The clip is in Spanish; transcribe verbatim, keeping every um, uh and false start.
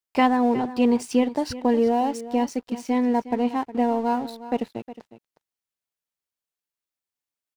Cada uno tiene ciertas cualidades que hace que sean la pareja de abogados perfecta.